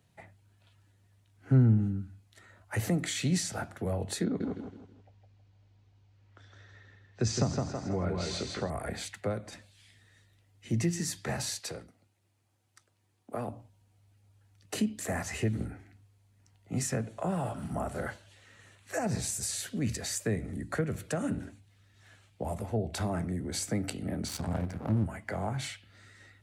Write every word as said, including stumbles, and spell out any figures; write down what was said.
Hmm, I think she slept well, too. The son was surprised, but he did his best to, well, keep that hidden. He said, "Oh, Mother, that is the sweetest thing you could have done," while the whole time he was thinking inside, "Oh my gosh,